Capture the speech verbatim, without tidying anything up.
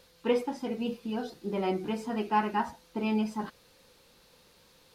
Presta servicios de la empresa de cargas Trenes Argentinos.